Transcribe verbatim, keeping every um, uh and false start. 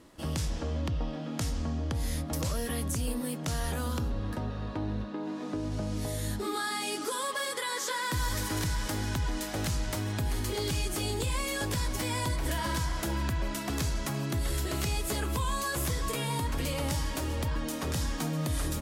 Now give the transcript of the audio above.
Твой родимый порог. Мои губы дрожат, леденеют от ветра. Ветер волосы треплет.